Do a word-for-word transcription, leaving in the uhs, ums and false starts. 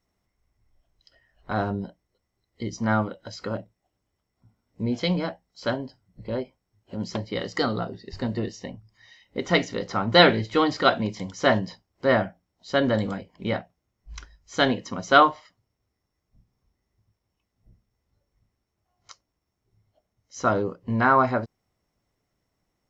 Um, it's now a Skype meeting. Yep, send. Okay, you haven't sent it yet. It's going to load. It's going to do its thing. It takes a bit of time. There it is. Join Skype meeting. Send. There. Send anyway. Yeah. Sending it to myself. So now I have